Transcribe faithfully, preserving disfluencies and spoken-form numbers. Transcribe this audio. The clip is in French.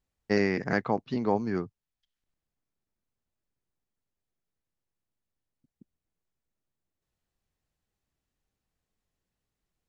Et un camping au mieux.